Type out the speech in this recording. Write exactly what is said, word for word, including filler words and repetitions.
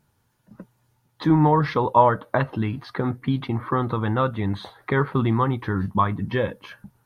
Two martial art athletes compete in front of an audience, carefully monitored by the judge.